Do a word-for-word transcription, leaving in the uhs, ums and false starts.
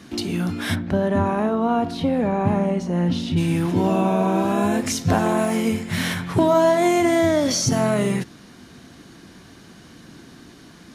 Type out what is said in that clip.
You, but I watch your eyes as she walks by. What a sight.